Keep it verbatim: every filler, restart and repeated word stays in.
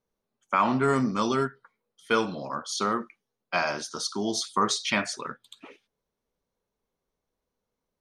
Founder Millard Fillmore served as the school's first chancellor.